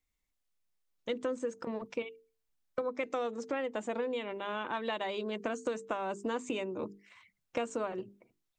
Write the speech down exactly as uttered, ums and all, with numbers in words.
Entonces, como que, como que todos los planetas se reunieron a hablar ahí mientras tú estabas naciendo, casual.